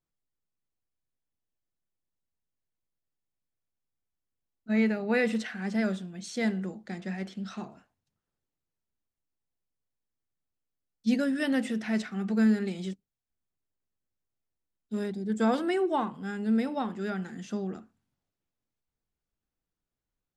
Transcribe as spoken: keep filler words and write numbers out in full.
可以的，我也去查一下有什么线路，感觉还挺好啊。一个月那确实太长了，不跟人联系。对对对，主要是没网啊，这没网就有点难受了。